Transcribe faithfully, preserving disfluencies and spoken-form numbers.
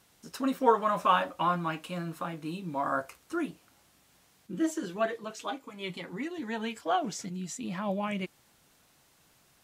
The twenty-four to one oh five on my Canon five D Mark three. This is what it looks like when you get really, really close and you see how wide it